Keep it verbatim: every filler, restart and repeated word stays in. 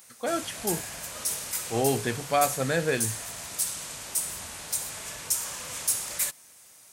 Qual é o tipo... Pô, o tempo passa, né, velho?